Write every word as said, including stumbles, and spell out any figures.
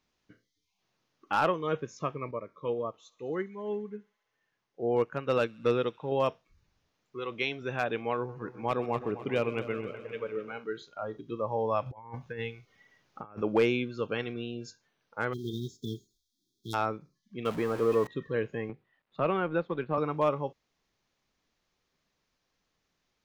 I don't know if it's talking about a co-op story mode or kind of like the little co-op little games they had in Modern Modern Warfare three. I don't know if anybody remembers. Uh, you could do the whole uh, bomb thing, uh, the waves of enemies. I remember this stuff, uh, you know, being like a little two-player thing. So I don't know if that's what they're talking about. I hope